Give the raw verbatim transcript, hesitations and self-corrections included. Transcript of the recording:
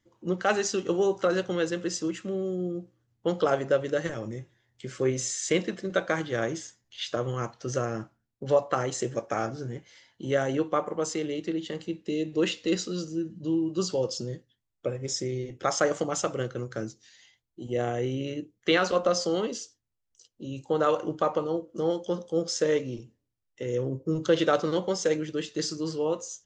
No caso, esse, eu vou trazer como exemplo esse último conclave da vida real, né? Que foi cento e trinta cardeais que estavam aptos a votar e ser votados, né? E aí o Papa, para ser eleito, ele tinha que ter dois terços do, do, dos votos, né? Para para sair a fumaça branca, no caso. E aí tem as votações, e quando a, o Papa não, não consegue, é, um, um candidato não consegue os dois terços dos votos,